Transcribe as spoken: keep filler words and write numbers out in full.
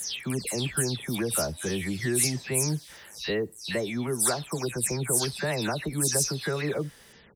who would enter into with us. That as you hear these things, that, that you would wrestle with the things that we're saying. Not that you would necessarily